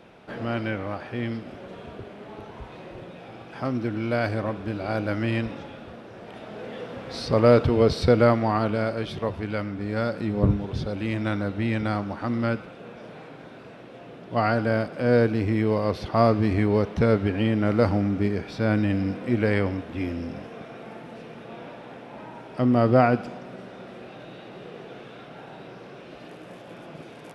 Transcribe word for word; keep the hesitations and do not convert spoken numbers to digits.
الرحمن الرحيم. الحمد لله رب العالمين، الصلاة والسلام على أشرف الأنبياء والمرسلين نبينا محمد وعلى آله وأصحابه والتابعين لهم بإحسان إلى يوم الدين. أما بعد،